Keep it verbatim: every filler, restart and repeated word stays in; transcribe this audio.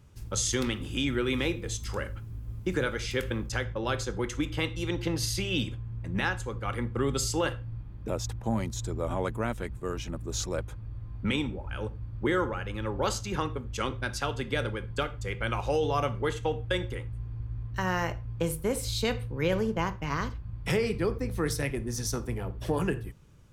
Assuming he really made this trip. He could have a ship and tech the likes of which we can't even conceive, and that's what got him through the slip. Dust points to the holographic version of the slip. Meanwhile, we're riding in a rusty hunk of junk that's held together with duct tape and a whole lot of wishful thinking. Uh, is this ship really that bad? Hey, don't think for a second this is something I want to do.